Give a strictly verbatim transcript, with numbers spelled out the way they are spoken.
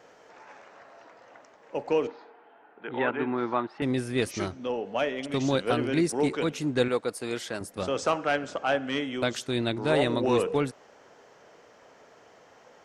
Я думаю, вам всем известно, что мой английский очень далек от совершенства. Так что иногда я могу использовать